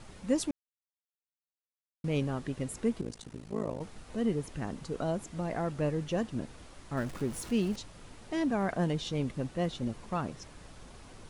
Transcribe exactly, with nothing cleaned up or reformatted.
This may not be conspicuous to the world, but it is patent to us by our better judgment, our improved speech, and our unashamed confession of Christ.